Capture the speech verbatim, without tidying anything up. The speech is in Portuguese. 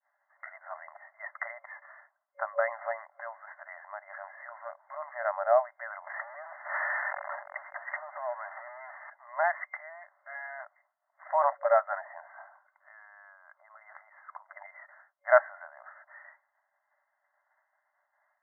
Queridos ouvintes, este Queridos também vem pelos os três Maria Ramos Silva, Bruno Vieira Amaral e Pedro Buxinhas, artistas que não são almeirinhos, mas que uh, foram separados à nascença. Uh, e Maria Risso, como quem diz, graças a Deus.